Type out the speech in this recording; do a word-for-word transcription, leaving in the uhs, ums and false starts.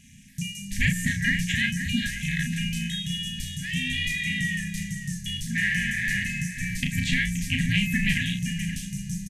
Just get away from me.